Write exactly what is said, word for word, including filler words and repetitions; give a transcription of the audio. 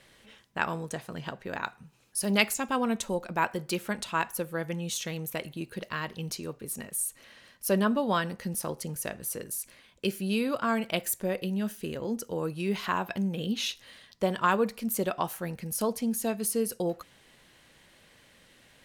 That one will definitely help you out. So next up, I want to talk about the different types of revenue streams that you could add into your business. So number one, consulting services. If you are an expert in your field or you have a niche, then I would consider offering consulting services or